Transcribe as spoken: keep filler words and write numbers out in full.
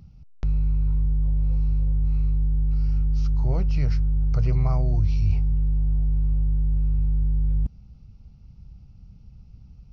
Скотиш прямоухий.